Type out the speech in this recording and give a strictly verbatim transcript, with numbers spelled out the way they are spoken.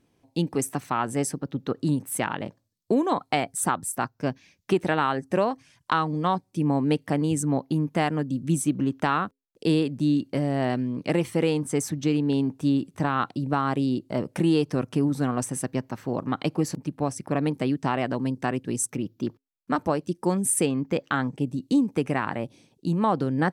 in questa fase, soprattutto iniziale. Uno è Substack, che tra l'altro ha un ottimo meccanismo interno di visibilità e di ehm, referenze e suggerimenti tra i vari eh, creator che usano la stessa piattaforma, e questo ti può sicuramente aiutare ad aumentare i tuoi iscritti. Ma poi ti consente anche di integrare in modo